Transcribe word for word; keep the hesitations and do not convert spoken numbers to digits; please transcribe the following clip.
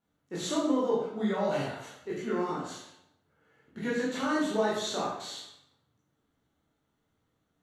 At some level, we all have, if you're honest. Because at times life sucks.